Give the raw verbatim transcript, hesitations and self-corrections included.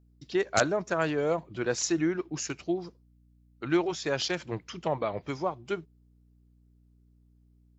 à l'intérieur de la cellule où se trouve l'EuroCHF, donc tout en bas. On peut voir deux